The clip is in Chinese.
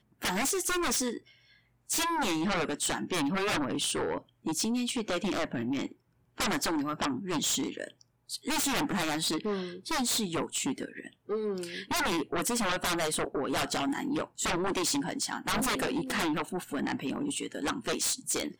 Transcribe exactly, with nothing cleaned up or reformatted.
反而是真的是今年以后有个转变，你会认为说你今天去 dating app 里面放的重点会放认识人，认识人不太一样，是认识有趣的人。嗯，因为你我之前会放在说我要交男友，所以我目的性很强。当这个一看以后不符合男朋友，我就觉得浪费时间。